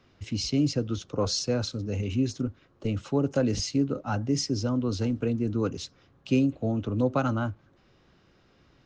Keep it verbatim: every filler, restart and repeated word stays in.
A eficiência dos processos de registro tem fortalecido a decisão dos empreendedores, que encontram no Paraná